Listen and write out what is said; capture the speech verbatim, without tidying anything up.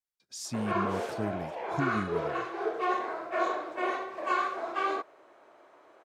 see more clearly who we really are.